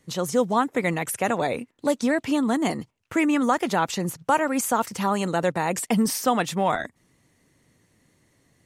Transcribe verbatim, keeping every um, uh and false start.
essentials you'll want for your next getaway, like European linen, premium luggage options, buttery soft Italian leather bags, and so much more.